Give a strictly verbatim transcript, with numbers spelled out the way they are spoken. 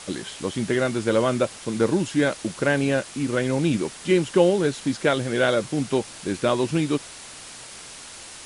Los integrantes de la banda son de Rusia, Ucrania y Reino Unido. James Cole es fiscal general adjunto de Estados Unidos.